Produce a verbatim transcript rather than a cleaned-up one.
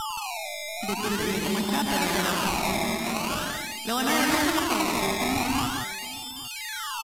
Depende de cómo está, pero lo bueno es